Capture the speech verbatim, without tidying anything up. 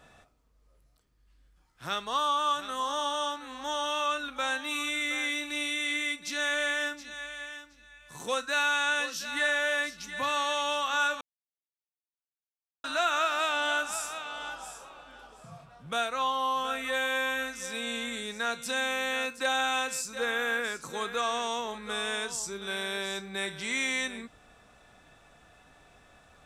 همان ام البنینی که خودش یک با اول است برای زینت دست خدا مثل نگین